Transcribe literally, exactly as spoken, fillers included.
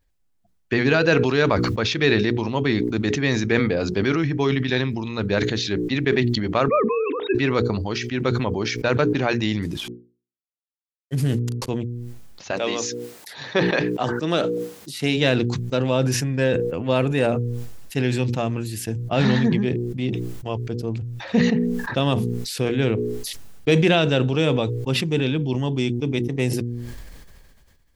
Be birader buraya bak. Başı bereli, burma bıyıklı, beti benzi bembeyaz, bebe ruhi boylu Bilal'in burnuna biber kaçırıp bir bebek gibi bar bir bakıma hoş, bir bakıma boş, berbat bir hal değil midir? Komik. Sendeyiz. Tamam. Aklıma şey geldi. Kurtlar Vadisi'nde vardı ya, televizyon tamircisi. Aynı onun gibi bir muhabbet oldu. Tamam, söylüyorum. Ve birader buraya bak. Başı bereli, burma bıyıklı, beti benzi